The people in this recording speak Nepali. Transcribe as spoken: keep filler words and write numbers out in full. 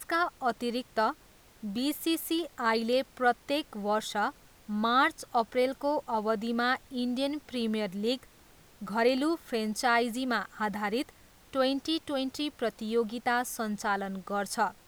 यसका अतिरिक्त, बिसिसिआईले प्रत्येक वर्ष मार्च अप्रेलको अवधिमा इन्डियन प्रिमियर लिग, घरेलु फ्रेन्चाइजीमा आधारित ट्वेन्टी ट्वेन्टी प्रतियोगिता सञ्चालन गर्छ।